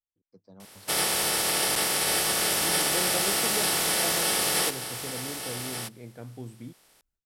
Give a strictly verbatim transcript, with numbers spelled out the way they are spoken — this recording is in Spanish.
que tenemos bueno, también quería el estacionamiento ahí en, en Campus B.